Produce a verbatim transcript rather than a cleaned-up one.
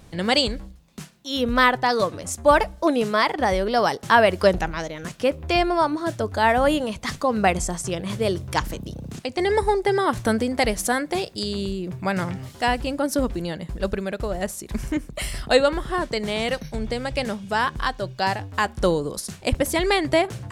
Ana Marín y Marta Gómez por Unimar Radio Global. A ver, cuéntame, Adriana, ¿qué tema vamos a tocar hoy en estas conversaciones del cafetín? Hoy tenemos un tema bastante interesante y, bueno, cada quien con sus opiniones, lo primero que voy a decir. Hoy vamos a tener un tema que nos va a tocar a todos, especialmente